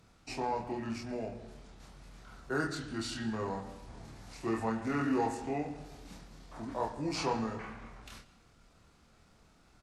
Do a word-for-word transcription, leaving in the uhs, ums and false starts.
προσανατολισμό. Έτσι και σήμερα, στο Ευαγγέλιο αυτό που ακούσαμε